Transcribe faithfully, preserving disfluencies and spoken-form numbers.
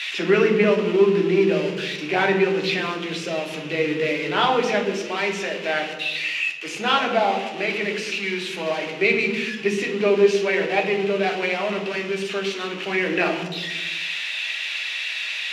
To really be able to move the needle, you got to be able to challenge yourself from day to day. And I always have this mindset that it's not about making an excuse for like, maybe this didn't go this way or that didn't go that way. I want to blame this person on the pointer. No.